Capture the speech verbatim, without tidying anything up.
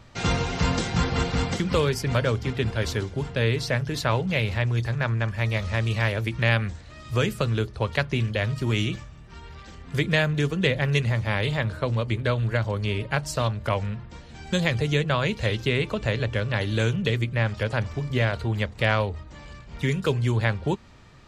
Chúng tôi xin mở đầu chương trình thời sự quốc tế sáng thứ Sáu ngày hai mươi tháng năm năm hai nghìn không trăm hai mươi hai ở Việt Nam với phần lược thuật các tin đáng chú ý. Việt Nam đưa vấn đề an ninh hàng hải, hàng không ở Biển Đông ra hội nghị a xê o em cộng. Ngân hàng Thế giới nói thể chế có thể là trở ngại lớn để Việt Nam trở thành quốc gia thu nhập cao. Chuyến công du Hàn Quốc.